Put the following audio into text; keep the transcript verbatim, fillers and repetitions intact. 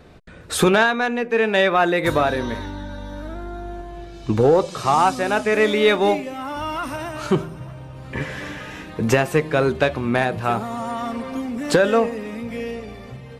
सुना है मैंने तेरे नए वाले के बारे में, बहुत खास है ना तेरे लिए वो। जैसे कल तक मैं था। चलो